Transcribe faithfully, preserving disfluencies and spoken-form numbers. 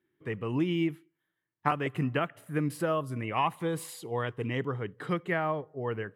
they believe, how they conduct themselves in the office or at the neighborhood cookout or their